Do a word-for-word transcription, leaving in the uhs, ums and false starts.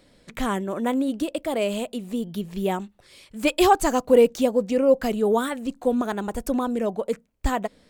kano na ningĩ ĩkarehe ithingithia. Thĩ ĩhotaga kũrĩkia gũthiũrũrũka riũa thikũ magana matatũ ma mĩrongo ĩtandatũ